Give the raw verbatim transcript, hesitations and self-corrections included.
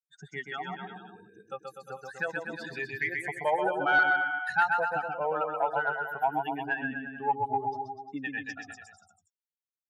Dat, dat, dat, dat geldt niet specifiek voor Polen, maar gaat dat naar Polen als er veranderingen zijn doorgevoerd in de lidstaat.